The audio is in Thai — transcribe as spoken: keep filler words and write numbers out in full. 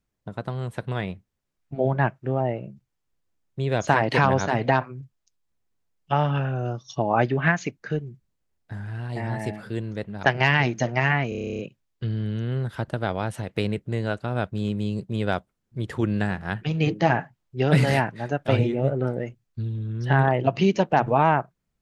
แล้วก็ต้องสักหน่อยมูหนักด้วยมีแบบทาร์สายเทาเก็ตไหมครับสายดำเออขออายุห้าสิบขึ้นอ่าอายุได้ห้าสิบขึ้นเป็นแบบจะง่ายจะง่ายอืมเขาจะแบบว่าสายเปย์นิดนึงแล้วก็แบบมีมีมีแบบมีทุนหนา ไม่นิดอ่ะเยอะเลยอ่ะน่าจะ เปย์เอ้ยเยอะเลยอืใช่แล้วมพี่จะแบบว่า